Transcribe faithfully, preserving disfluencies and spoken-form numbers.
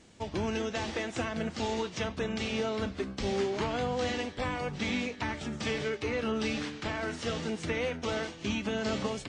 Who knew that Ben Simon fool would jump in the Olympic pool? Royal wedding parody, action figure Italy, Paris Hilton stapler, even a ghost